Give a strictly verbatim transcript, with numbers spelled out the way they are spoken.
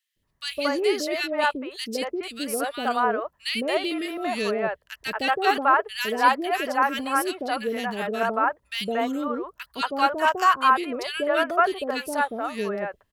पहिल देशव्यापी लचित दिवस समारोह नई दिल्ली में होयत आ तकर बाद राज्यक राजधानी सब जेना हैदराबाद, बेंगलुरु आ कोलकाता आदि में चरणबद्ध तरीका सँ होयत।